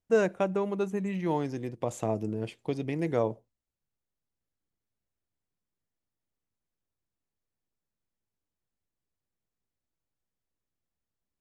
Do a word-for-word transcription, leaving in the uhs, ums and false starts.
É, cada uma das religiões ali do passado, né? Acho que coisa bem legal.